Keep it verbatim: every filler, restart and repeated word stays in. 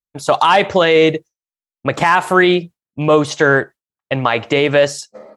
So I played McCaffrey, Mostert, and Mike Davis.